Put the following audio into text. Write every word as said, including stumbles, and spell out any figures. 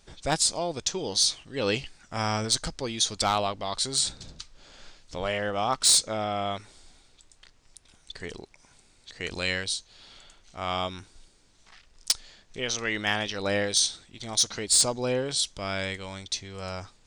that's all the tools, really. Uh, there's a couple of useful dialog boxes. The layer box, uh, create create layers. Um, here's where you manage your layers. You can also create sub layers by going to uh,